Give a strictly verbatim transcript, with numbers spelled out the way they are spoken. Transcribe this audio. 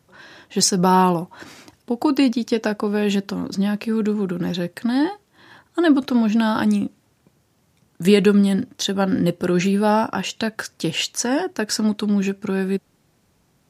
že se bálo. Pokud je dítě takové, že to z nějakého důvodu neřekne, anebo to možná ani vědomě třeba neprožívá až tak těžce, tak se mu to může projevit